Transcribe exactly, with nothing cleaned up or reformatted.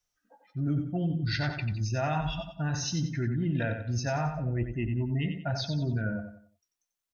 Le pont Jacques-Bizard ainsi que l'île Bizard ont été nommés à son honneur.